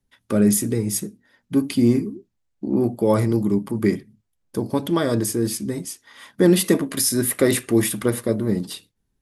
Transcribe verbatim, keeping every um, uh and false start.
para a incidência do que ocorre no grupo B. Então, quanto maior essa incidência, menos tempo precisa ficar exposto para ficar doente.